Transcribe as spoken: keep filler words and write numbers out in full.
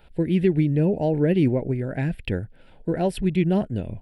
For either we know already what we are after, or else we do not know.